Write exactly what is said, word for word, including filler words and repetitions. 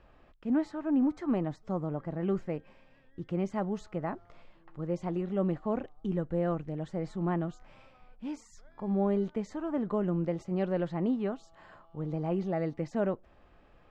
que no es oro ni mucho menos todo lo que reluce, y que en esa búsqueda puede salir lo mejor y lo peor de los seres humanos. Es como el tesoro del Gollum del Señor de los Anillos o el de la Isla del Tesoro.